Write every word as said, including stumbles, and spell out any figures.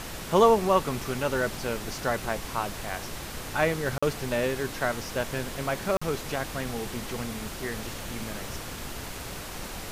Hello and welcome to another episode of the Stripe Hype Podcast. I am your host and editor, Travis Steffen, and my co-host Jack Lane will be joining me here in just a few minutes.